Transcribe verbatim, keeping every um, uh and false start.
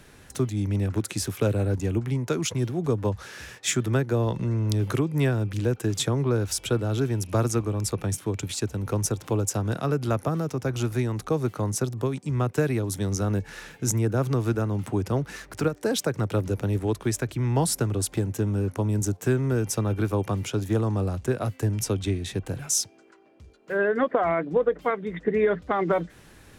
W studiu imienia Budki Suflera Radia Lublin to już niedługo, bo siódmego grudnia bilety ciągle w sprzedaży, więc bardzo gorąco Państwu oczywiście ten koncert polecamy, ale dla Pana to także wyjątkowy koncert, bo i materiał związany z niedawno wydaną płytą, która też tak naprawdę, Panie Włodku, jest takim mostem rozpiętym pomiędzy tym, co nagrywał Pan przed wieloma laty, a tym, co dzieje się teraz. No tak, Włodek Pawlik Trio Standard